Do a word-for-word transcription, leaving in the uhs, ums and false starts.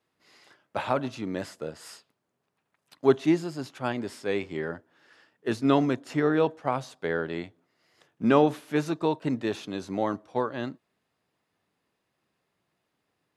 But how did you miss this? What Jesus is trying to say here is no material prosperity, no physical condition is more important